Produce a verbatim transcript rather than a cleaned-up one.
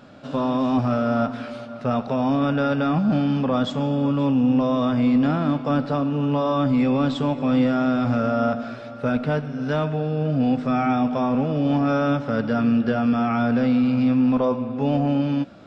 فقال لهم رسول الله ناقة الله وسقياها فكذبوه فعقروها فدمدم عليهم ربهم